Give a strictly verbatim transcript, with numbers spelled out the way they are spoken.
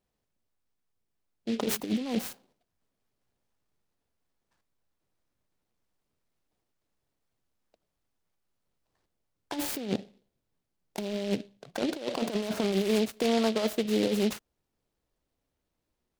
Gostei demais. Assim, é, tanto eu quanto a minha família, a gente tem um negócio de a gente